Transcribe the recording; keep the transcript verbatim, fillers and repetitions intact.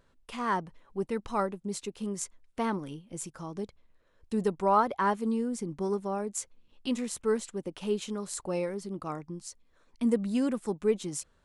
cab with their part of Mister King's family, as he called it, through the broad avenues and boulevards, interspersed with occasional squares and gardens, and the beautiful bridges